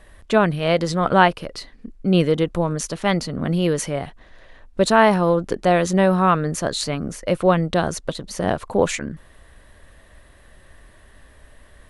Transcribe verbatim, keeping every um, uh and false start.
John here does not like it, neither did poor Mister Fenton when he was here, but I hold that there is no harm in such things if one does but observe caution.